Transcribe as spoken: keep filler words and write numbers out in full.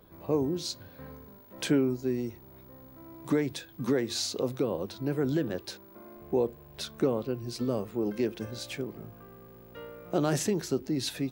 Hose to the great grace of God. Never limit what God and His love will give to His children. And I think that these features